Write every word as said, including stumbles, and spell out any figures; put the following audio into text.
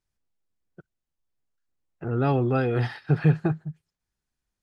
لا والله.